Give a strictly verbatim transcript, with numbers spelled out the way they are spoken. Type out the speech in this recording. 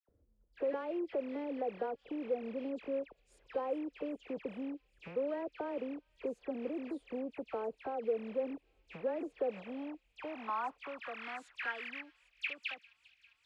कड़ाई कन्नै लद्दाखी व्यंजनें च स्काई ते चिटगी दोऐ भारी ते समृद्ध सूप पास्ता व्यंजन जड़ सब्जियें ते मास दे कन्नै स्कायू ते